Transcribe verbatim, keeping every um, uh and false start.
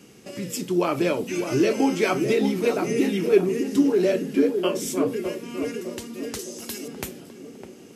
petit ou avec les bon Dieu a délivré, a délivré nous tous les deux ensemble.